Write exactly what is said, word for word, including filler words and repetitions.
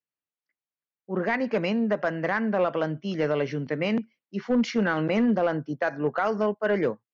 Orgànicament dependran de la plantilla de l'Ajuntament i funcionalment de l'entitat local del Perelló.